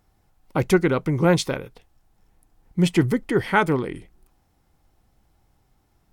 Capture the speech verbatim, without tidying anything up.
I took it up and glanced at it. Mister Victor Hatherley.